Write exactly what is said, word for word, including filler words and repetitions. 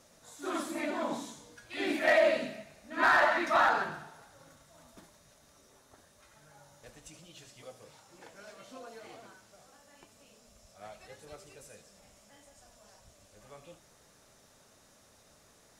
Sustinus, Ифей, Нарпипан. Это технический вопрос. Нет, когда я вошел, они работают. А это вас не касается. Это вам тут